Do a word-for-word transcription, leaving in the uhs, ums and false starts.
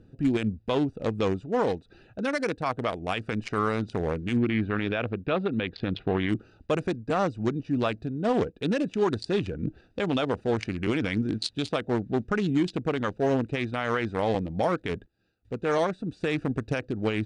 you in both of those worlds. And they're not going to talk about life insurance or annuities or any of that if it doesn't make sense for you. But if it does, wouldn't you like to know it? And then it's your decision. They will never force you to do anything. It's just like we're, we're pretty used to putting our four oh one Ks and I R As are all on the market. But there are some safe and protected ways